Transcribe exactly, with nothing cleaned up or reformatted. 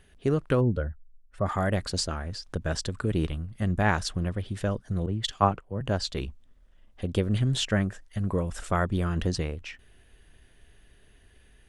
He looked older, for hard exercise, the best of good eating, and baths whenever he felt in the least hot or dusty, had given him strength and growth far beyond his age.